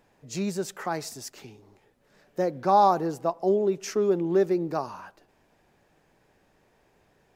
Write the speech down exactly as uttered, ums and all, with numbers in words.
Jesus Christ is King, that God is the only true and living God.